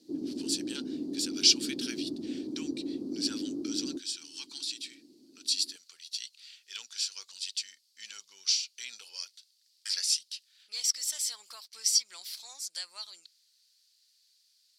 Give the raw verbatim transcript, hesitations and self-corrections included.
Vous pensez bien que ça va chauffer très vite. Donc, nous avons besoin que se reconstitue notre système politique et donc que se reconstitue une gauche et une droite classique. Mais est-ce que ça, c'est encore possible en France d'avoir une